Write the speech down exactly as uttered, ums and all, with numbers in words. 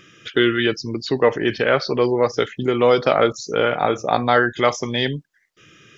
Beispiel jetzt in Bezug auf E T Fs oder sowas, ja viele Leute als, äh, als Anlageklasse nehmen.